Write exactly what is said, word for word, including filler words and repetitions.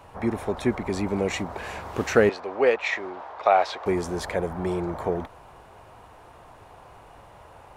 Beautiful too, because even though she portrays the witch, who classically is this kind of mean, cold